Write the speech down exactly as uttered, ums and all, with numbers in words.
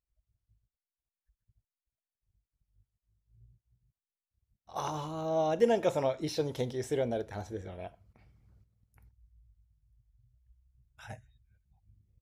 ああ、で、なんかその一緒に研究するようになるって話ですよね。はい。